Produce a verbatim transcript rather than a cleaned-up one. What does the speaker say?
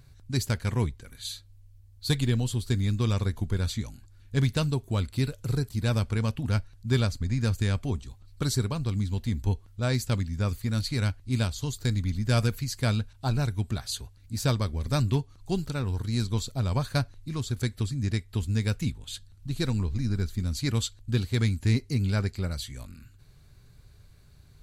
destaca Reuters. Seguiremos sosteniendo la recuperación, evitando cualquier retirada prematura de las medidas de apoyo, preservando al mismo tiempo la estabilidad financiera y la sostenibilidad fiscal a largo plazo, y salvaguardando contra los riesgos a la baja y los efectos indirectos negativos, dijeron los líderes financieros del G veinte en la declaración.